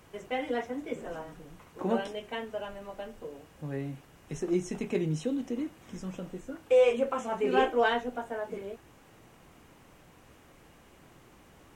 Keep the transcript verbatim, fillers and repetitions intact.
J'espère qu'il a chanté ça va. Comment on cante la même canzone. Oui. Et c'était quelle émission de télé qu'ils ont chanté ça? Et je passe à la télé. Ouais, je passe à la télé.